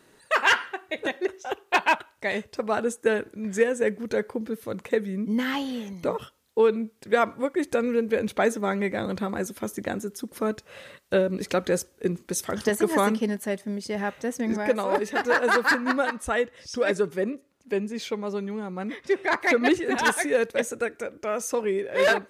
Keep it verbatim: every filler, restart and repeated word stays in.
Geil. Taban ist der, ein sehr, sehr guter Kumpel von Kevin. Nein. Doch. Und wir haben wirklich, dann sind wir in den Speisewagen gegangen und haben also fast die ganze Zugfahrt, ähm, ich glaube, der ist in, bis Frankfurt Ach, deswegen gefahren. Deswegen hast du keine Zeit für mich gehabt, deswegen war Genau, so. Ich hatte also für niemanden Zeit. Du, also wenn, wenn sich schon mal so ein junger Mann für mich interessiert, weißt du, da, da sorry, also